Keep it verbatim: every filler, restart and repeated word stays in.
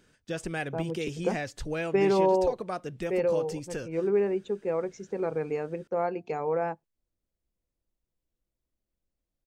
Justin Madubuike, he has twelve pero, this year. Just talk about the difficulties pero, o sea, to... Yo le hubiera dicho que ahora existe la realidad virtual y que ahora